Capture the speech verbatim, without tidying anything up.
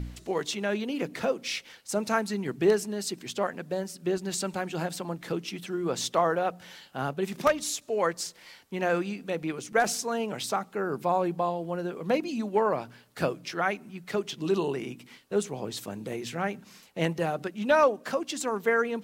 sports. You know, you need a coach. Sometimes in your business, if you're starting a business, sometimes you'll have someone coach you through a startup. Uh, but if you played sports, you know, you, maybe it was wrestling or soccer or volleyball, one of the, or maybe you were a coach, right? You coached Little League. Those were always fun days, right? And uh, but you know, coaches are very important.